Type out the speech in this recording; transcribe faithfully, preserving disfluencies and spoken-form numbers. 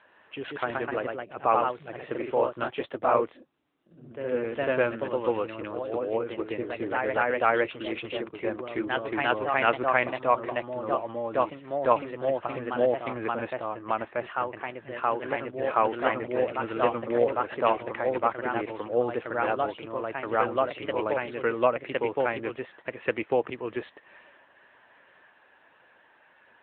just kind of like, like about, like I said before, it's not just about the them above us, you know, it's the waters within, it's like a direct, direct relationship with them too. And as we kind of start connecting a lot more dots, dots, more things, more things are going to start manifesting, how kind of, how kind of, how kind of the living water that starts to kind of activate from all different levels, you know, like around a lot of people, like for a lot of people, kind of just, like I said before, people just